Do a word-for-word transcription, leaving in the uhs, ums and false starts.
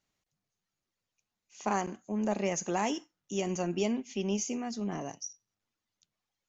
Fan un darrer esglai i ens envien finíssimes onades.